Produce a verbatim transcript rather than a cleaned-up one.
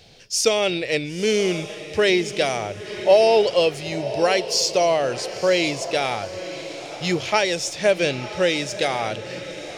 Sun and moon, praise God. All of you bright stars, praise God. You highest heaven, praise God.